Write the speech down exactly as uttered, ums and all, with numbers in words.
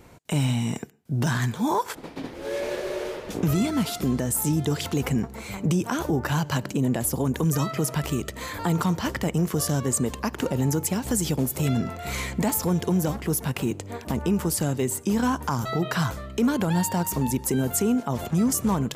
Äh, Bahnhof? Wir möchten, dass Sie durchblicken. Die A O K packt Ihnen das Rundum-Sorglos-Paket. Ein kompakter Infoservice mit aktuellen Sozialversicherungsthemen. Das Rundum-Sorglos-Paket. Ein Infoservice Ihrer A O K. Immer donnerstags um siebzehn Uhr zehn auf News neunundachtzig.